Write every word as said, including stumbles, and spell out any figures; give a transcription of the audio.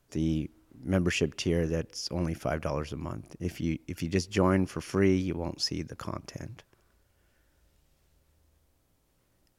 the membership tier that's only five dollars a month. If you if you just join for free, you won't see the content.